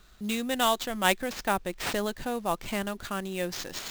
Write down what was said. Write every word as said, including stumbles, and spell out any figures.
Pneumonalgia microscopic silicovolcanoconiosis.